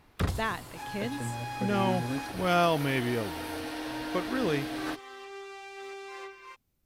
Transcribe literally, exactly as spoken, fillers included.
That the kids? No. Well, maybe a little. But really,